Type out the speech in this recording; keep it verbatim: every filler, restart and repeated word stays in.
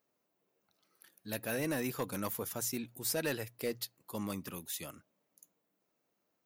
La cadena dijo que no fue fácil usar el sketch como introducción.